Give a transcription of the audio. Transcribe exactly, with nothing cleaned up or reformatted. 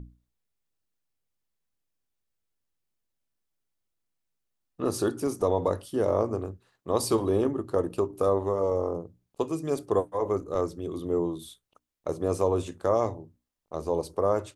Na certeza, dá uma baqueada, né? Nossa, eu lembro, cara, que eu tava. Todas as minhas provas, as, mi- os meus, as minhas aulas de carro, as aulas práticas,